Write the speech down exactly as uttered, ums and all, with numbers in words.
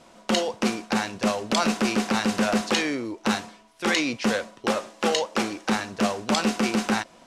four E and a one E and a two and three triplet.